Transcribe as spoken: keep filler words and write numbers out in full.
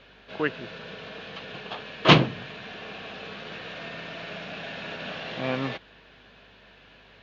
Quickie. And